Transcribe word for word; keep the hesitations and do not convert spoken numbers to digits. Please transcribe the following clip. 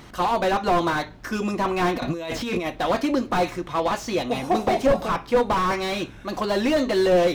เขาเอาใบรับรองมาคือมึงทำงานกับมืออาชีพไงแต่ว่าที่มึงไปคือภาวะเสี่ยงไงมึงไปเที่ยวผับเที่ยวบาร์ไงมันคนละเรื่องกันเลย